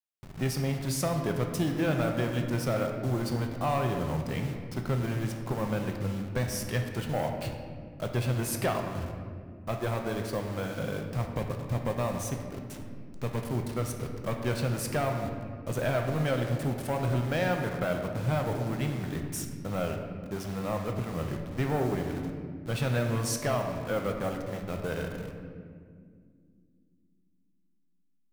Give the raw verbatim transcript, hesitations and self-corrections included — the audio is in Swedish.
Det som är intressant är för att tidigare när jag blev lite så här oresonligt arg eller någonting så kunde det liksom komma med liksom en besk eftersmak. Att jag kände skam. Att jag hade liksom eh, tappat, tappat ansiktet. Tappat fotfästet. Att jag kände skam. Alltså även om jag liksom fortfarande höll med mig själv att det här var orimligt. Den här, det som den andra personen hade gjort. Det var orimligt. Men jag kände ändå en skam över att jag liksom inte hade